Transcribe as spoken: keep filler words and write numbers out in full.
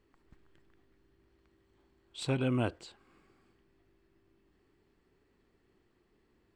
سلامات.